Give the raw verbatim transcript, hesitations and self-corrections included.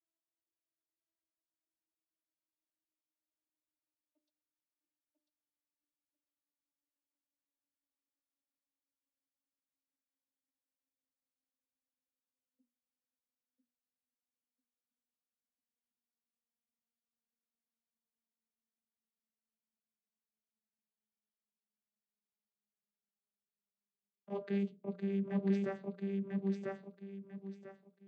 Ok, ok, me gusta, ok, me gusta, ok, me gusta, ok.